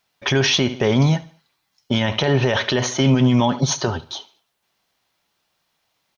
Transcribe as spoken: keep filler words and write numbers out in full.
clocher-peigne et un calvaire classé monument historique.